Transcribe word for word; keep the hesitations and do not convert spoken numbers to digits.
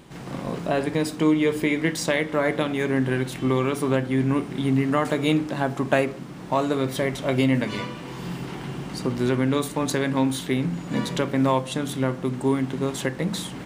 as you can store your favorite site right on your Internet Explorer, so that you know you need not again have to type all the websites again and again. So this is a Windows Phone seven home screen. Next up in the options, you'll have to go into the settings.